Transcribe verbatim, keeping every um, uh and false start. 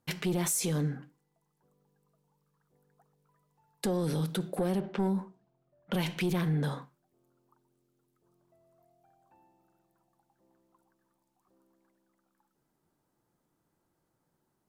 respiración. Todo tu cuerpo respirando.